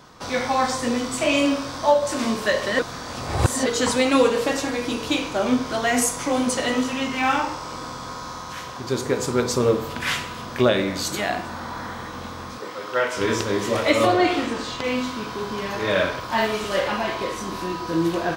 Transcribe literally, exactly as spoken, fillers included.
your horse to maintain optimum fitness, which, as we know, the fitter we can keep them, the less prone to injury they are. It just gets a bit sort of glazed. Yeah. Gradually, isn't it? He's like, it's oh. not like he's a strange people here. Yeah. And he's like, I might get some food and whatever.